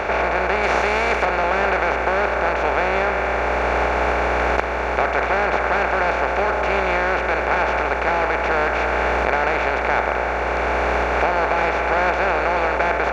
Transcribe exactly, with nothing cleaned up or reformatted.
D C from the land of his birth, Pennsylvania. Doctor Clarence Cranford has for fourteen years been pastor of the Calvary Church in our nation's capital. Former Vice President of the Northern Baptist